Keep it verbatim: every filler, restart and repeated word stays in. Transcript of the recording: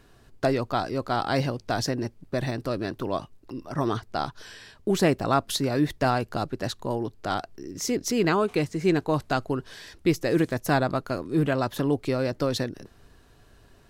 tai joka, joka aiheuttaa sen, että perheen toimeentulo romahtaa. Useita lapsia yhtä aikaa pitäisi kouluttaa. Si- siinä oikeasti siinä kohtaa, kun pistä, yrität saada vaikka yhden lapsen lukioon ja toisen